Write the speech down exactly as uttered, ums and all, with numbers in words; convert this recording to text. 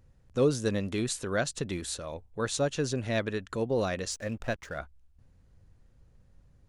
Those that induced the rest to do so were such as inhabited Gobolitis and Petra.